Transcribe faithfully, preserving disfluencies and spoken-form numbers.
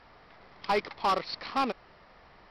Haik Parskana